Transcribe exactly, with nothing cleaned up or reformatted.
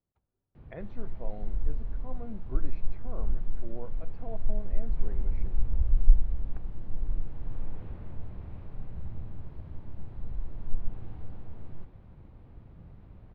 Answerphone is a common British term for a telephone answering machine.